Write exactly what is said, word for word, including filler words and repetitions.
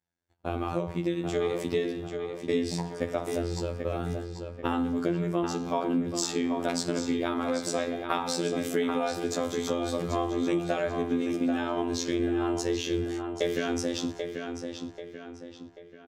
Um, I hope you did enjoy. If you did, please click that thumbs up button. And we're going to move on to part number two. That's going to be at my website, absolutely free, live photography dot com. Link directly beneath me now on the screen in annotation. If your annotation, if your annotation, if your annotation, if your